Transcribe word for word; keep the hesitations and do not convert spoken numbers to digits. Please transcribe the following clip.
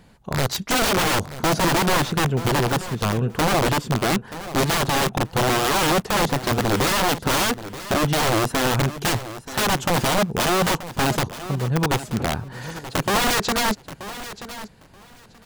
어, 집중적으로 가서 해볼 시간 좀 가져보겠습니다. 오늘 동화 오셨습니다. 오지화제약국 동화와 오태호 실장 그리고 레어미터 오지화 의사와 함께 세월호 총선 와우덕 분석 한번 해보겠습니다. 자, 김현의 최강